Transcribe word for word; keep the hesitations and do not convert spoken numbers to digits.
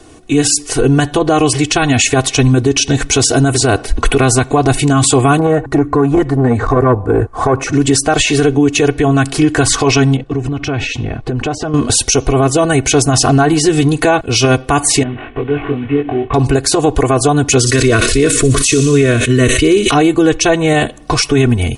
jest metoda rozliczania świadczeń medycznych przez N F Z, która zakłada finansowanie tylko jednej choroby, choć ludzie starsi z reguły cierpią na kilka schorzeń równocześnie. Tymczasem z przeprowadzonej przez nas analizy wynika, że pacjent w podeszłym wieku kompleksowo prowadzony przez geriatrię funkcjonuje lepiej, a jego leczenie kosztuje mniej.